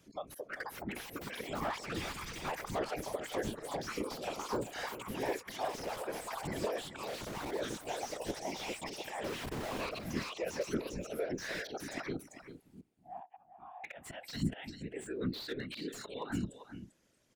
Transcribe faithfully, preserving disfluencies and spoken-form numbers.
Ganz herzlich Dank für diese wunderschöne Intro.